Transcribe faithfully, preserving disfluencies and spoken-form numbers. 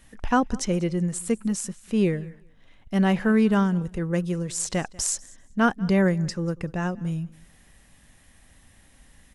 It palpitated in the sickness of fear, and I hurried on with irregular steps, not daring to look about me.